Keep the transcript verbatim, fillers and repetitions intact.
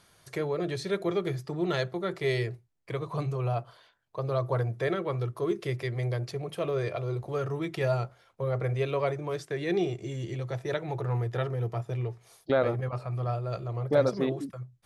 Es que bueno, yo sí recuerdo que estuve una época que creo que cuando la, cuando la cuarentena, cuando el COVID, que, que me enganché mucho a lo de, a lo del cubo de Rubik y a, porque aprendí el logaritmo este bien y, y, y lo que hacía era como cronometrármelo para hacerlo, para Claro, irme bajando la, la, la marca. claro, Eso me sí. gusta.